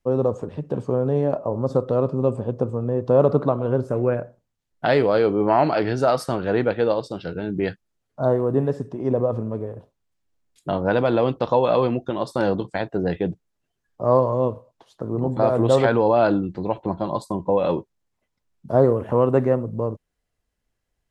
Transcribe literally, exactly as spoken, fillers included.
يضرب في الحته الفلانيه، او مثلا الطياره تضرب في الحته الفلانيه، الطياره تطلع من غير سواق. ايوه ايوه، بيبقى معاهم اجهزه اصلا غريبه كده اصلا شغالين بيها. ايوه، دي الناس التقيله بقى في المجال. لو غالبا لو انت قوي قوي ممكن اصلا ياخدوك في حته زي كده. اه اه، تستخدموك وفيها بقى فلوس الدوله. حلوه بقى، انت رحت مكان اصلا قوي قوي. ايوه، الحوار ده جامد برضه.